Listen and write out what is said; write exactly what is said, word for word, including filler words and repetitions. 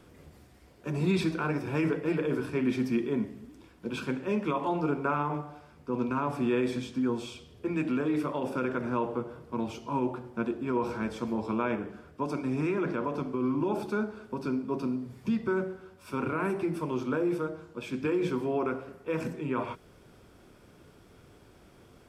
En hier zit eigenlijk het hele, hele evangelie zit hierin. Er is geen enkele andere naam dan de naam van Jezus die ons in dit leven al verder kan helpen, maar ons ook naar de eeuwigheid zou mogen leiden. Wat een heerlijkheid, wat een belofte, wat een, wat een diepe verrijking van ons leven als je deze woorden echt in je hart